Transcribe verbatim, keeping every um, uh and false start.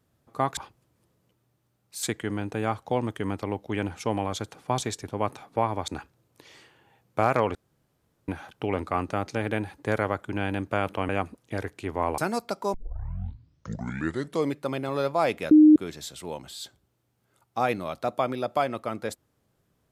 kaksikymmentä- ja kolmekymmentälukujen suomalaiset fasistit ovat vahvasna. Päärooli Tulenkantajat-lehden teräväkynäinen päätoimija Erkki Vala. Sanottakoon puheen toimittaminen ole vaikeaa nykyisessä Suomessa. Ainoa tapa, millä painokanteesta